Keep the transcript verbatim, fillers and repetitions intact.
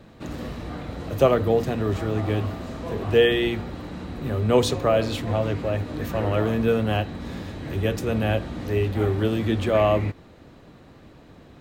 I thought our goaltender was really good. They, you know, no surprises from how they play. They funnel everything to the net. They get to the net. They do a really good job